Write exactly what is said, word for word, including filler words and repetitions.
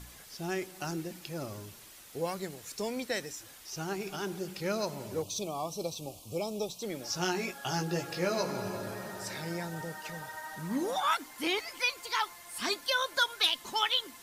Sign and kill。お揚げも布団みたいです。Sign and kill。ろく種の合わせだしもブランド七味も。Sign and kill。サイアンドキョウ。うお、全然違う。最強どん兵衛降臨。